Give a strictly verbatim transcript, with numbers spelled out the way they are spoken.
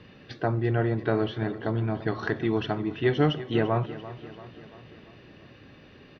están bien orientados en el camino hacia objetivos ambiciosos y avanzan